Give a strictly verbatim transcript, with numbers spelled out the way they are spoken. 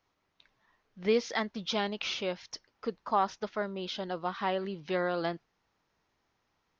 This antigenic shift could cause the formation of a highly virulent